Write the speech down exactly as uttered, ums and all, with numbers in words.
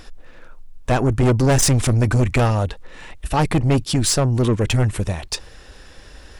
That would be a blessing from the good God, if I could make you some little return for that.